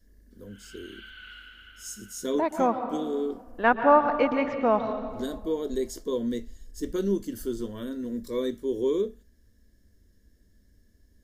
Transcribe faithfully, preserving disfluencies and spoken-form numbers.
Donc ça occupe... Euh, l'import et de l'export. L'import et de l'export, mais c'est pas nous qui le faisons, hein. Nous on travaille pour eux.